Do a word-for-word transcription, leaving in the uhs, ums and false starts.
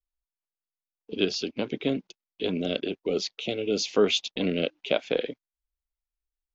It is significant in that it was Canada's first internet cafe.